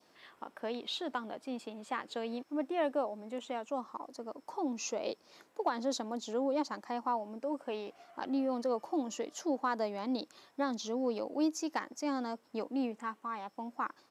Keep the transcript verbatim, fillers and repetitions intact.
啊，可以适当的进行一下遮阴。那么第二个，我们就是要做好这个控水，不管是什么植物要想开花，我们都可以啊利用这个控水促花的原理，让植物有危机感，这样呢有利于它发芽分化。